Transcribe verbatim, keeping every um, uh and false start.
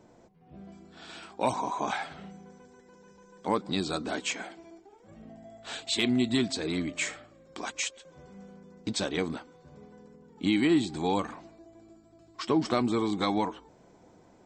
Ох-охо. Вот незадача. Семь недель царевич плачет. И царевна. И весь двор. Что уж там за разговор?